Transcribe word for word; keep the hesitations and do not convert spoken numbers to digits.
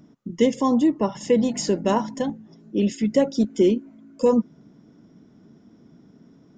Défendu par Félix Barthe, il fut acquitté, comme